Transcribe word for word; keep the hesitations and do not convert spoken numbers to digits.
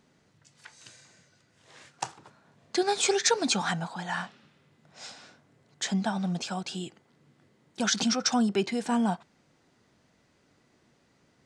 丁丹去了这么久还没回来，陈道那么挑剔，要是听说创意被推翻了，